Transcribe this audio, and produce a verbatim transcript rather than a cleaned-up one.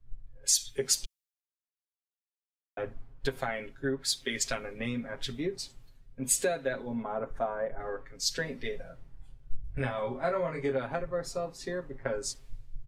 exp define groups based on a name attribute. Instead, that will modify our constraint data. Now, I don't want to get ahead of ourselves here because